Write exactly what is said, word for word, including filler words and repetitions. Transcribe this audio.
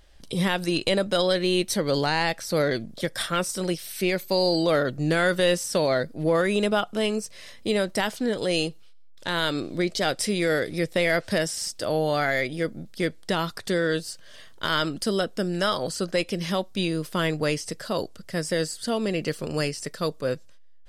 you have the inability to relax, or you're constantly fearful or nervous or worrying about things, you know, definitely um, reach out to your, your therapist or your, your doctors um, to let them know so they can help you find ways to cope, because there's so many different ways to cope with